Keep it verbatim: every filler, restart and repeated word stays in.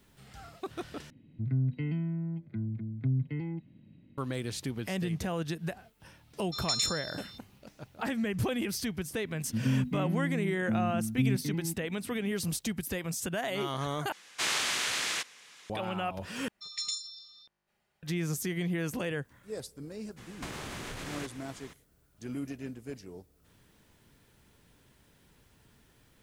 Or made a stupid and statement. Intelligent. That, au contraire. I've made plenty of stupid statements, but we're going to hear, uh, speaking of stupid statements, we're going to hear some stupid statements today. Uh-huh. Going wow. up. Jesus, you're going to hear this later. Yes, the mayhap be charismatic, deluded individual